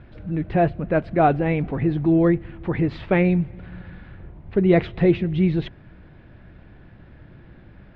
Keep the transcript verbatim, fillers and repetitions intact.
The New Testament, that's God's aim for His glory, for His fame, for the exaltation of Jesus